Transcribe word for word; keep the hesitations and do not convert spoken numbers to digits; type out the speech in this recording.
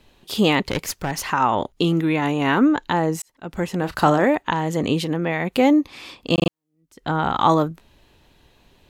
can't express how angry I am as a person of color, as an Asian American, and uh, all of